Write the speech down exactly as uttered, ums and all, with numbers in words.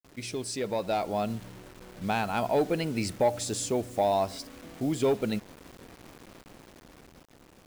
We shall see about that one. Man, I'm opening these boxes so fast. Who's opening?